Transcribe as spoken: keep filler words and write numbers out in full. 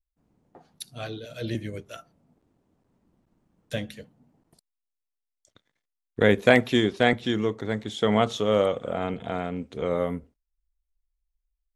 I'll, I'll leave you with that. Thank you. Great, thank you, thank you, Luca, thank you so much, uh, and and um,